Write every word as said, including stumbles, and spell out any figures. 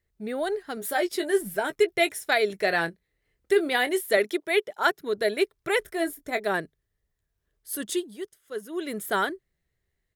میون ہمسایہ چھنہٕ زانٛہہ تہ ٹیکس فایل کران تہٕ میٛانہ سڑکہ پیٹھ اتھ متعلق پریتھ کٲنسہ تھیکان۔ سہ چھ یُتھ فضوٗل انسان۔